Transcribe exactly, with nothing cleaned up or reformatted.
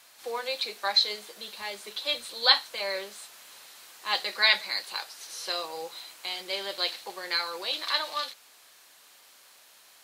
four new toothbrushes because the kids left theirs at their grandparents' house. So, and they live like over an hour away, and I don't want